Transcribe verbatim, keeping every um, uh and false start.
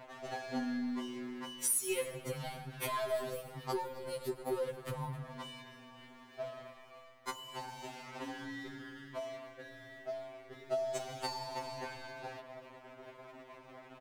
Siente en cada rincón de tu cuerpo.